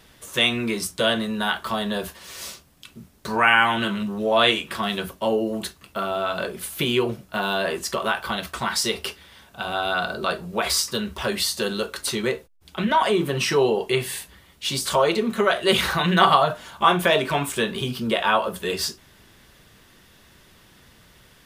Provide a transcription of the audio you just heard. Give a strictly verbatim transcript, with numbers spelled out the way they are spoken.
thing is done in that kind of brown and white kind of old uh, feel. Uh, it's got that kind of classic uh, like Western poster look to it. I'm not even sure if she's tied him correctly. I'm not. I'm fairly confident he can get out of this.